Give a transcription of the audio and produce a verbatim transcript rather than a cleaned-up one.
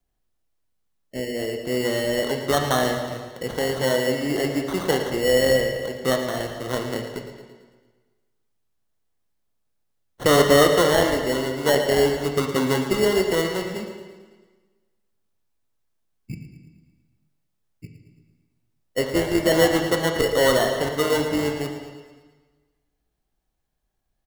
Eh, eh, el plan maestro. Ese es el, el distrito es el plan maestro realmente. Sobre todo con alguien que le diga que es el pervertido de todo eso. Es que si tal vez es como que, hola, tengo el tío que...